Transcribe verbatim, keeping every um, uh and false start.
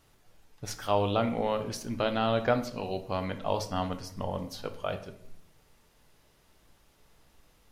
Das Graue Langohr ist in beinahe ganz Europa mit Ausnahme des Nordens verbreitet.